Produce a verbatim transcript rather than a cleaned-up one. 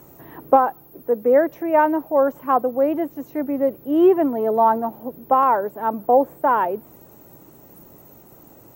But the bare tree on the horse, how the weight is distributed evenly along the bars on both sides,